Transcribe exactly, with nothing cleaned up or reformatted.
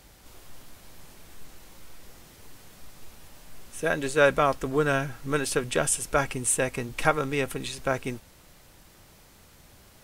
Sanders about the winner. Minister of Justice back in second. Kavamia finishes back in